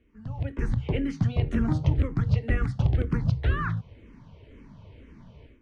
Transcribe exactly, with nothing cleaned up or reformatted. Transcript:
With this industry until I'm stupid rich and now I'm stupid rich.